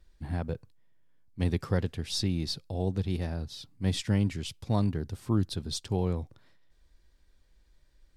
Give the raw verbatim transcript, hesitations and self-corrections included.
habit. May the creditor seize all that he has. May strangers plunder the fruits of his toil.